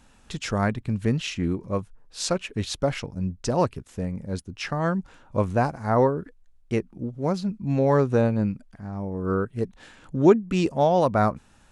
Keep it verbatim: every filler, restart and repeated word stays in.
to try to convince you of such a special and delicate thing as the charm of that hour. It wasn't more than an hour. It would be all about